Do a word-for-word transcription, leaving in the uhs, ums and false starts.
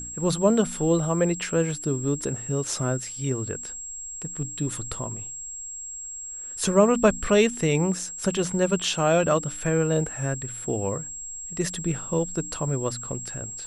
It was wonderful how many treasures the woods and hillsides yielded. That would do for Tommy. Surrounded by playthings such as never child out of fairyland had before, it is to be hoped that Tommy was content.